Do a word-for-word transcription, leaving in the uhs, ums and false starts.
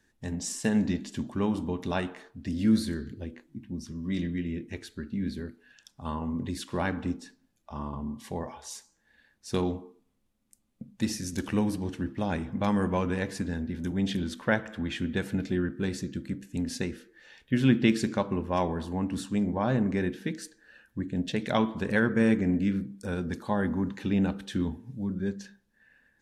and send it to Closebot like the user, like it was a really, really expert user, um, described it um, for us. So this is the Closebot reply. Bummer about the accident. If the windshield is cracked, we should definitely replace it to keep things safe. It usually takes a couple of hours. Want to swing by and get it fixed? We can check out the airbag and give uh, the car a good cleanup too. Would that